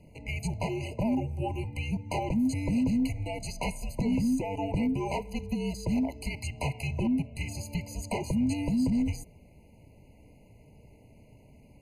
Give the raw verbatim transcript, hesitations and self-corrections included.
Need to push, I don't wanna be part of this. Can I just get some space? I don't have the heart for this. I can't keep picking up the pieces, fixing scars from this.